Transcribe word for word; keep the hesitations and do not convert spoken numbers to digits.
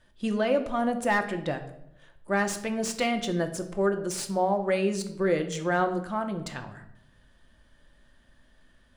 He lay upon its afterdeck, grasping a stanchion that supported the small raised bridge round the conning tower.